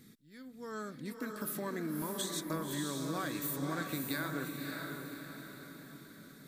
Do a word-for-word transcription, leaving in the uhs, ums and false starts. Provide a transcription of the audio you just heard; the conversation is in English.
You were, you've been performing most of your life, from what I can gather.